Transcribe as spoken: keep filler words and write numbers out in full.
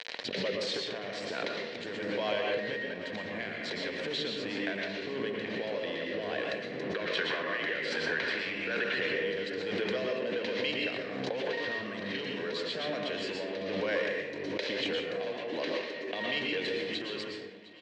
but surpass them, driven by a commitment to enhancing efficiency and improving quality of life. Doctor Rodriguez and her team dedicated to the development of Amica, overcoming numerous challenges along the way. Future outlook. Amica's future is